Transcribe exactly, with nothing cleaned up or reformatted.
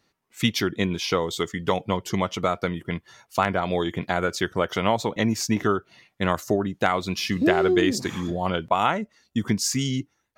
featured in the show. So if you don't know too much about them, you can find out more. You can add that to your collection. And also any sneaker in our forty thousand shoe Ooh. database that you want to buy, you can see